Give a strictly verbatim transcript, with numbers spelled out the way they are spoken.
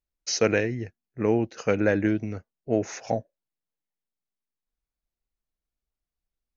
soleil, l'autre la lune au front.